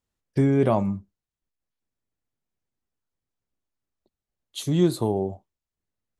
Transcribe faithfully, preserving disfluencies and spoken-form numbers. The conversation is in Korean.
드럼, 주유소,